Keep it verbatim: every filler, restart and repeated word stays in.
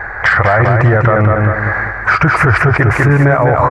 schreiben die ja dann Stück für Stück in Filme auch